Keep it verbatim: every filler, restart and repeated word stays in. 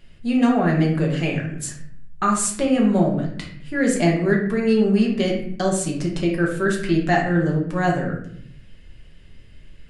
You know I'm in good hands. I'll stay a moment. Here is Edward bringing wee bit Elsie to take her first peep at her little brother.